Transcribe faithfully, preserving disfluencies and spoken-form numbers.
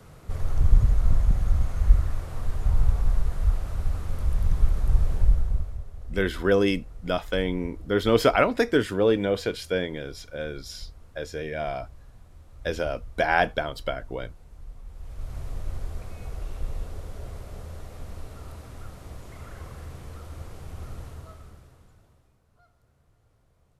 There's really nothing. There's no. I don't think there's really no such thing as as as a uh, as a bad bounce back win.